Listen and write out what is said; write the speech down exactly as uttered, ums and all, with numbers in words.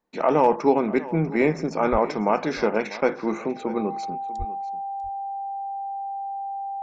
Ich alle Autoren bitten, wenigstens eine automatische Rechtschreibprüfung zu benutzen.